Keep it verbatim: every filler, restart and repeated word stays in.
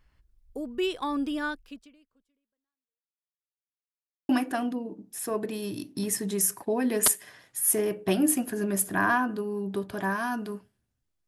उब्बी औंदियां खिचड़ी Comentando sobre isso de escolhas, você pensa em fazer mestrado, doutorado?